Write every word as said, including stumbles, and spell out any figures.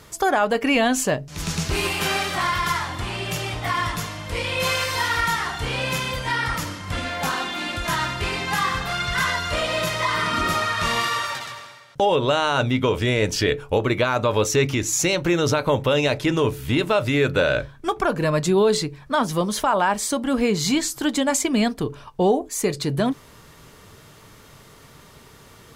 Pastoral da Criança. Olá, amigo ouvinte! Obrigado a você que sempre nos acompanha aqui no Viva a Vida. No programa de hoje, nós vamos falar sobre o registro de nascimento, ou certidão